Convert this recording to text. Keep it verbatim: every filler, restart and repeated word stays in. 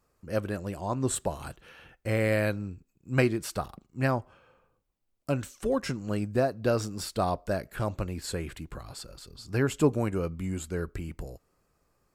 evidently on the spot, and made it stop. Now, unfortunately, that doesn't stop that company's safety processes. They're still going to abuse their people.